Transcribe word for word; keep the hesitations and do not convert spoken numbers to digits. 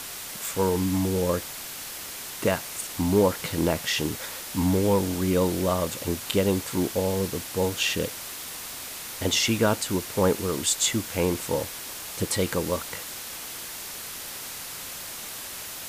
for more depth, more connection, more real love, and getting through all of the bullshit. And she got to a point where it was too painful to take a look.